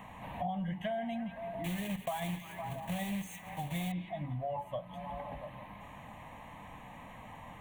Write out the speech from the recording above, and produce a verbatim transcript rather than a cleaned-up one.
On returning, Urien finds the twins Owain and Morfudd.